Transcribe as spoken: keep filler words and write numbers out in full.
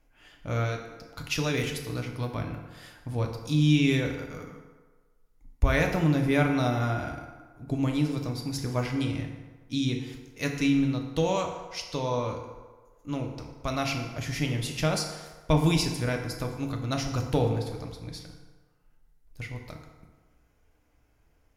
как человечество даже глобально. Вот. И поэтому, наверное, гуманизм в этом смысле важнее. И это именно то, что, ну, там, по нашим ощущениям сейчас повысит вероятность того, ну, как бы нашу готовность в этом смысле. Даже вот так.